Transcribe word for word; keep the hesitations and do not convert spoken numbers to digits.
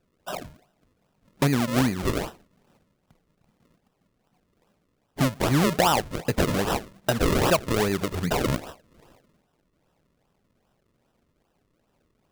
Ano mundo? You doubt it and the way of the